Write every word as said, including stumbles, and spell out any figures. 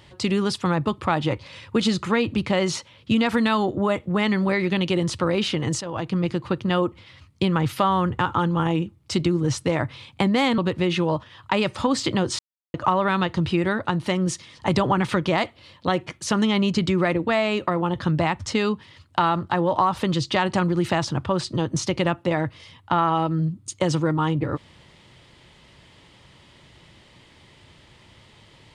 to-do list for my book project, which is great because you never know what, when and where you're going to get inspiration. And so I can make a quick note in my phone uh, on my to-do list there. And then a little bit visual, I have Post-it notes like all around my computer on things I don't want to forget, like something I need to do right away or I want to come back to. Um, I will often just jot it down really fast on a Post-it note and stick it up there um, as a reminder.